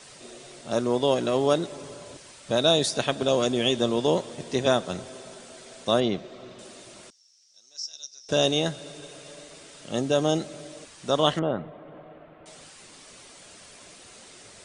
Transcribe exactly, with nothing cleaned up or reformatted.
الوضوء الأول فلا يستحب له أن يعيد الوضوء اتفاقا. طيب، المسألة الثانية عند من؟ عبد الرحمن.